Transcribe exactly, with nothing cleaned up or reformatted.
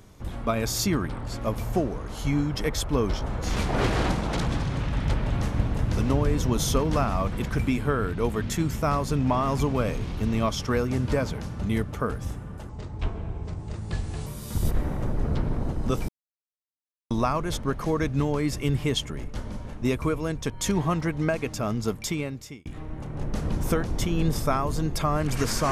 by a series of four huge explosions. The noise was so loud it could be heard over two thousand miles away in the Australian desert near Perth. The loudest recorded noise in history, the equivalent to two hundred megatons of T N T, thirteen thousand times the size